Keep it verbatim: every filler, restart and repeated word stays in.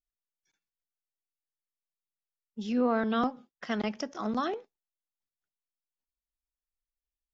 You are now connected online.